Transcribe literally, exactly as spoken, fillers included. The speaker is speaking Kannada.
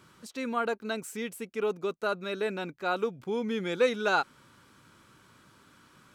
ಪಾರ್ಟಿ ಮಾಡಕ್ ನಂಗ್ ಸೀಟ್ ಸಿಕ್ಕಿರೋದ್ ಗೊತ್ತಾದ್ಮೇಲೆ ನನ್ ಕಾಲು ಭೂಮಿ ಮೇಲೇ ಇಲ್ಲ.